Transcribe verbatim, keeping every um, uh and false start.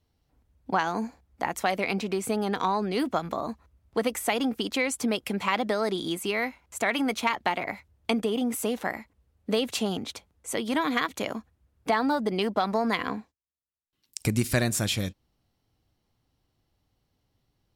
Well, that's why they're introducing an all-new Bumble, with exciting features to make compatibility easier, starting the chat better, and dating safer. They've changed, so you don't have to. Download the new Bumble now. Che differenza c'è